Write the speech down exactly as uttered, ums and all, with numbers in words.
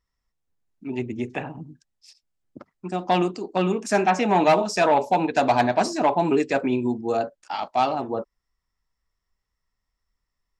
Menjadi digital. Kalau dulu tuh, kalau dulu presentasi mau nggak mau styrofoam kita bahannya pasti styrofoam beli tiap minggu buat apalah buat